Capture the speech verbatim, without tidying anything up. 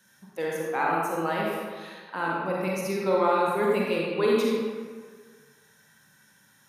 There's a balance in life. Um, when things do go wrong, if we're thinking way too